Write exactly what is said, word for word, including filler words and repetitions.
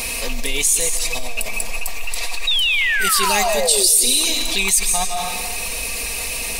A basic home. If you like what you see, please comment.